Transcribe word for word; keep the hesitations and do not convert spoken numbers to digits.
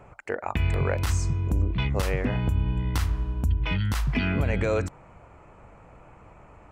Doctor Octorex Loot Player. I'm gonna go